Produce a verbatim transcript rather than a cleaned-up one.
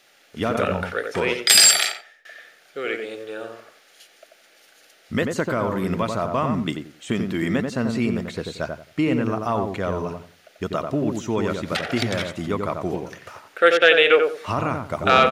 やだのcorrectly. Do it again now. Metsäkauriin vasa Bambi syntyi metsän siimeksessä pienellä aukealla, jota puut suojasivat tiheästi joka puolelta. Harakka